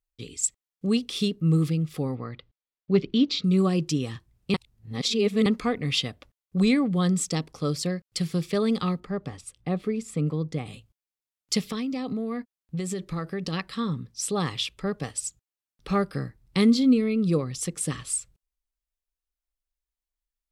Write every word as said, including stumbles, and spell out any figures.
we keep moving forward. With each new idea, initiative, and partnership, we're one step closer to fulfilling our purpose every single day. To find out more, visit parker.com slash purpose. Parker, engineering your success.